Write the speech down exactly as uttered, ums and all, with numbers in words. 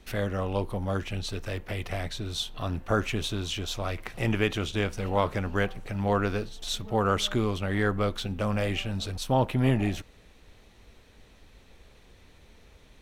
fair to local merchants that they pay taxes on purchases just like individuals do if they walk in a brick and mortar that support our schools and our yearbooks and donations and small communities.